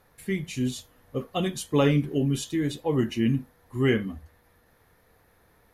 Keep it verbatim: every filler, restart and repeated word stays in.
Features of unexplained or mysterious origin: Grimm.